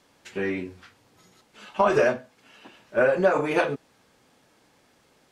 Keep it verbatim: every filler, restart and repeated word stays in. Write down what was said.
Hi there. Uh, no, we haven't.